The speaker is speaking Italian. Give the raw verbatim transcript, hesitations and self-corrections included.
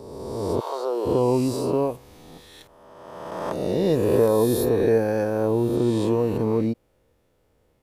ho visto e ho visto che ho avuto bisogno di morire.